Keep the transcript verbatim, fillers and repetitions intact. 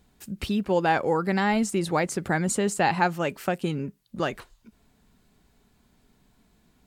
people that organize these white supremacists that have like fucking like